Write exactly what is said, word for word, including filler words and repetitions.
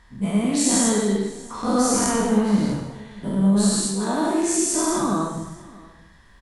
Mary said, close out the window, the most lovely song